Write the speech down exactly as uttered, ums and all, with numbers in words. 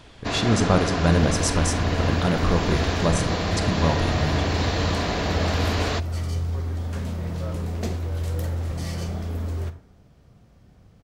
If she was about as venomous a specimen of an unappropriated pleasant as can well be imagined.